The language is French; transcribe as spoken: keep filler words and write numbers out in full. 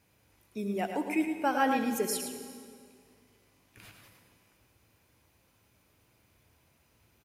Il n'y a aucune parallélisation.